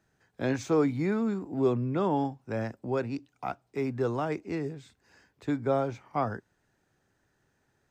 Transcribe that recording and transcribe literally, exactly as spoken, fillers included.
And so you will know that what he, a delight is to God's heart.